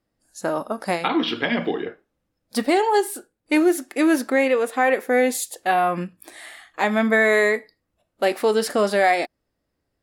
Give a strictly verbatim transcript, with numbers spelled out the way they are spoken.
So, okay. How was Japan for you? Japan was, it was, it was great. It was hard at first. Um, I remember, like, full disclosure, I,